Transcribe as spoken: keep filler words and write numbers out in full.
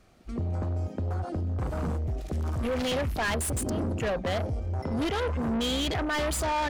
You made a five sixteenths drill bit. You don't need a miter saw